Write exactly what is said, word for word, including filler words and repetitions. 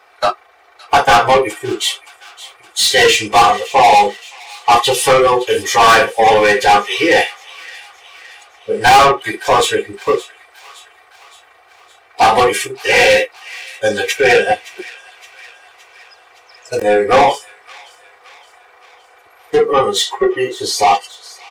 At that multi-fruit station back in the fall, have to fill up and drive all the way down to here. But now, because we can put that multi-fruit there in the trailer, and there we go. Quick run as quickly as that.